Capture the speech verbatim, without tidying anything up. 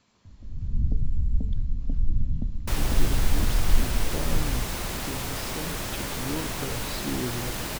четвертая серия.